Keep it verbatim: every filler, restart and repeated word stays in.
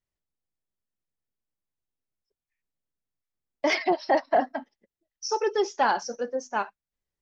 Só para testar, só para testar.